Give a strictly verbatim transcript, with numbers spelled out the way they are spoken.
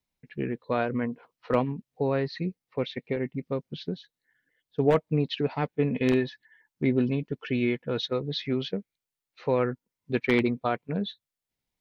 requirement from O I C for security purposes. So what needs to happen is we will need to create a service user for the trading partners,